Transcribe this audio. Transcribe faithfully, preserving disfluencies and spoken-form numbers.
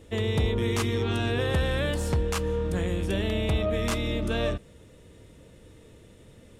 May be blessed, may they be blessed.